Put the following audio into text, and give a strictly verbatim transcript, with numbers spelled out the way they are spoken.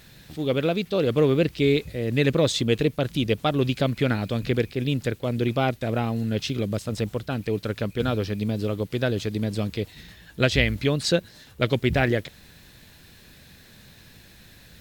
Fuga per la vittoria proprio perché eh, nelle prossime tre partite, parlo di campionato anche perché l'Inter quando riparte avrà un ciclo abbastanza importante, oltre al campionato c'è di mezzo la Coppa Italia, c'è di mezzo anche la Champions, la Coppa Italia